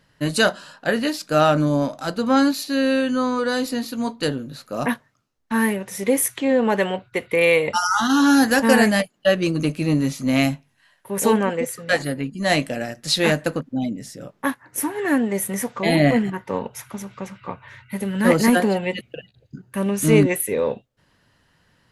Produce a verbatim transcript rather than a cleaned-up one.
え、じゃあ、あれですか、あの、アドバンスのライセンス持ってるんですか？あ、はい。私、レスキューまで持ってて、ああ、だからはい。ナイトダイビングできるんですね。こう、そうなんオープンとかですね。じゃできないから、私はやっあ、たことないんですよ。あ、そうなんですね。そっか、オープンええ。だと、そっかそっかそっか。え、でもナイ、そう、ナイトもめ、さんじゅうメートル。楽しいうん。ですよ。